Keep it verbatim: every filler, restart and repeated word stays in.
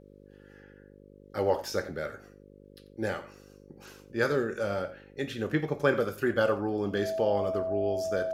I walked to second batter. Now, the other, uh, you know, people complain about the three batter rule in baseball and other rules that